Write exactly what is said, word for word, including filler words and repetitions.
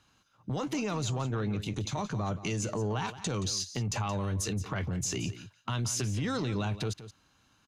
One thing I was wondering if you could talk about is lactose intolerance in pregnancy. I'm severely lactose